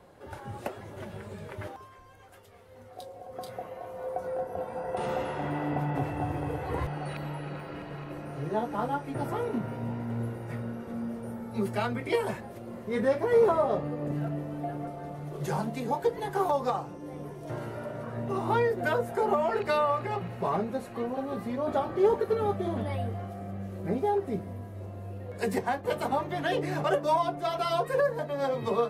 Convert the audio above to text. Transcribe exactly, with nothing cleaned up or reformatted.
या ताला की कसम, मुस्कान बिटिया ये देख रही हो, जानती हो कितने का होगा? पाँच दस करोड़ का होगा। पाँच दस करोड़ में जीरो जानती हो कितने होते हैं? नहीं, नहीं जानती? जानते तो हम भी नहीं, अरे बहुत ज्यादा होते हैं।